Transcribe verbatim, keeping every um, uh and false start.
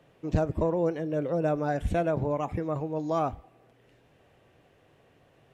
تذكرون أن العلماء اختلفوا رحمهم الله